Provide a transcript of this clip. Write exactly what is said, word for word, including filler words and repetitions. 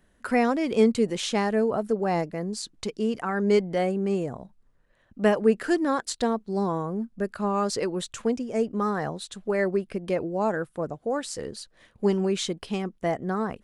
crowded into the shadow of the wagons to eat our midday meal. But we could not stop long because it was twenty-eight miles to where we could get water for the horses when we should camp that night.